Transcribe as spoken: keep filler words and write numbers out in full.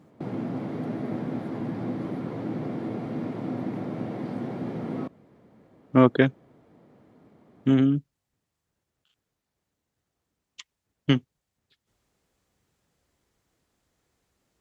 Okay. हम्म। हम्म।